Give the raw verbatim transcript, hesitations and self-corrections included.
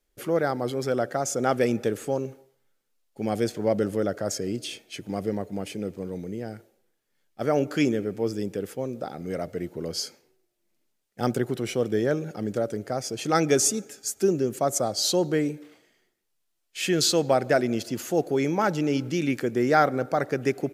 Florea, am ajuns la casă, n-avea interfon, cum aveți probabil voi la casă aici și cum avem acum și noi pe în România. Avea un câine pe post de interfon, dar nu era periculos. Am trecut ușor de el, am intrat în casă și l-am găsit stând în fața sobei și în sobă ardea liniștit foc, o imagine idilică de iarnă, parcă decupa